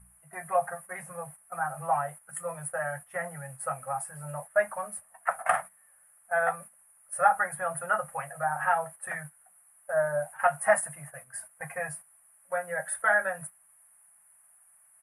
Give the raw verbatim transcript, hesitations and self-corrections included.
They do block a reasonable amount of light as long as they're genuine sunglasses and not fake ones. Um, so that brings me on to another point about how to uh, how to test a few things, because when you experiment